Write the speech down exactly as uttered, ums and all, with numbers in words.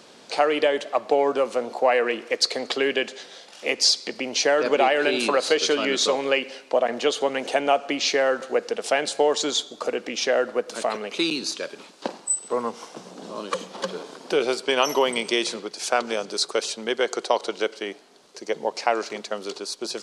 carried out a board of inquiry. It's concluded. It's been shared Deputy with Ireland for official use only, but I'm just wondering, can that be shared with the Defence Forces? Could it be shared with the family? Please, Deputy. Bruno. There has been ongoing engagement with the family on this question. Maybe I could talk to the Deputy to get more clarity in terms of the specific